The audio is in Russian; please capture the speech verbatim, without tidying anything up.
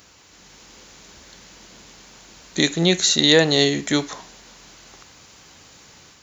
пикник сияние ютуб